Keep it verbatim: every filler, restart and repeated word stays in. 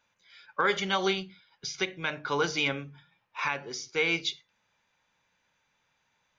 Originally, Stegeman Coliseum had a stage